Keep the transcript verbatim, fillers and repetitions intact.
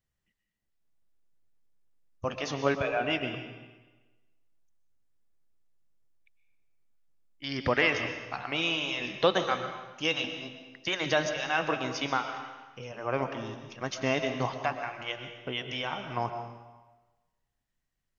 Porque es un golpe a la nene. Y por eso, para mí el Tottenham tiene, tiene chance de ganar porque encima, eh, recordemos que el, que el Manchester United no está tan bien hoy en día, no,